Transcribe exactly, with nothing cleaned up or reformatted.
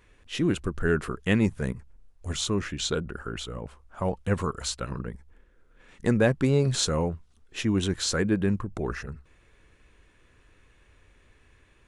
She was prepared for anything, or so she said to herself, however astounding. And that being so, she was excited in proportion.